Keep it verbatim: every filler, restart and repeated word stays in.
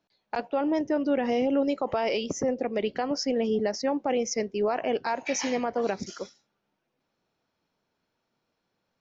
Actualmente Honduras es el único país centroamericano sin legislación para incentivar el arte cinematográfico.